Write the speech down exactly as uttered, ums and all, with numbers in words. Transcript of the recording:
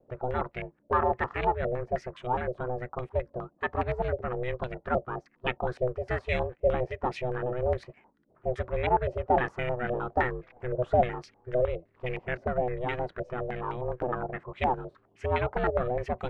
con arte, la reducción de la violencia sexual en zonas de conflicto a través del entrenamiento de tropas, la concientización y la incitación a la denuncia. En su primera visita a la sede de la OTAN, en Bruselas, Joly, quien ejerce de enviada especial de la ONU para los refugiados, señaló que la violencia contra